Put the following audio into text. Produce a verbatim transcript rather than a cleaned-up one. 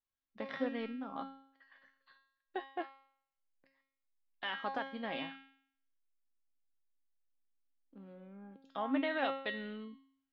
อืRecurrent เหรอมอ่ะเขาจัดที่ไหนอ่ะอืมอ๋อไม่ได้แบบเป็น